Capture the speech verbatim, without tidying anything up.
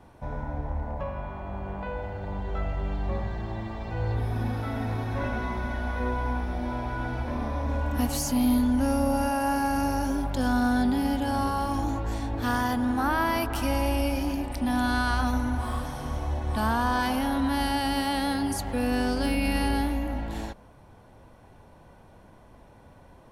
I've seen the world, done it all, had my cake now. Diamonds brilliant.